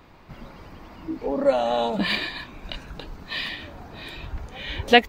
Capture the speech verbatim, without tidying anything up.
Ура! Так